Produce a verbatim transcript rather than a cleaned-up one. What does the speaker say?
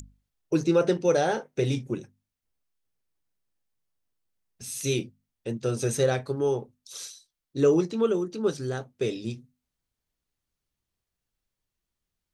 Última temporada, película. Sí, entonces era como, lo último, lo último es la película.